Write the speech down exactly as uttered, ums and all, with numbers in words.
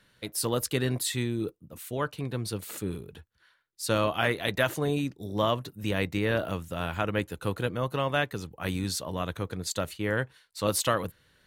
Right, so let's get into the four kingdoms of food. So I, I definitely loved the idea of the, how to make the coconut milk and all that because I use a lot of coconut stuff here. So let's start with